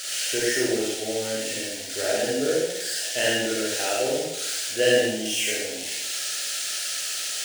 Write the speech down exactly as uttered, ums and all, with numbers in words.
Fisher was born in Brandenburg and Bremerhaven, then in East Germany.